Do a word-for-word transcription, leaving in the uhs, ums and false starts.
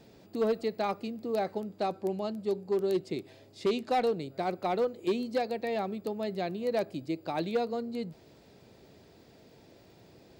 হয়েছে তা কিন্তু এখন তা প্রমাণযোগ্য রয়েছে। সেই কারণেই তার কারণ এই জায়গাটায় আমি তোমায় জানিয়ে রাখি যে কালিয়াগঞ্জে